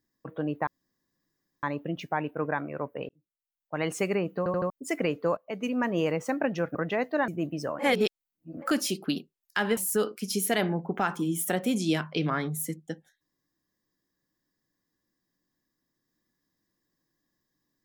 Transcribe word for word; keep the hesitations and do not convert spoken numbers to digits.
opportunità nei principali programmi europei. Qual è il segreto? Il segreto è di rimanere sempre aggiornato al progetto e dei bisogni. Eh, eccoci qui. Adesso che ci saremmo occupati di strategia e mindset.